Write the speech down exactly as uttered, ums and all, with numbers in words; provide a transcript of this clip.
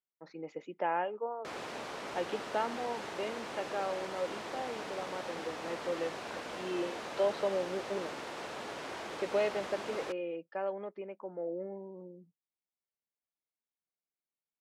o si necesita algo, aquí estamos, ven, saca una horita y te vamos a atender, no hay problema. Aquí todos somos u- uno. Se puede pensar que eh, cada uno tiene como un,